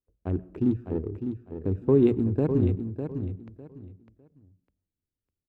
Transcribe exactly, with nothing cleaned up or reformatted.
al klifo kaj foje interne interne